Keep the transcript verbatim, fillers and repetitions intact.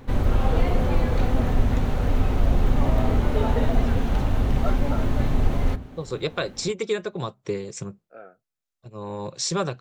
そうそう、やっぱり地理的なとこもあって、その、うん。あの、島だ